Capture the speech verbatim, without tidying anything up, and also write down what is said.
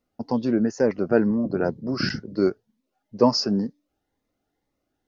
Entendu le message de Valmont de la bouche de Danceny.